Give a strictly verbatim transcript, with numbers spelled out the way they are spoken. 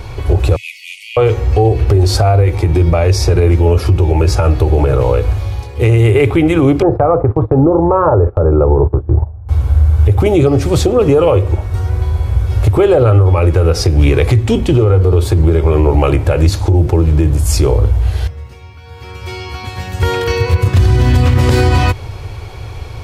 o chiamare o pensare che debba essere riconosciuto come santo, come eroe. E, e quindi lui pensava che fosse normale fare il lavoro così, e quindi che non ci fosse nulla di eroico, che quella è la normalità da seguire, che tutti dovrebbero seguire quella normalità di scrupolo, di dedizione.